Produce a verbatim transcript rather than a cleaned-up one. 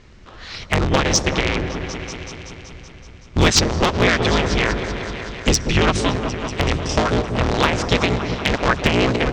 And what is the game? Listen, what we are doing here is beautiful and important and life-giving and ordained and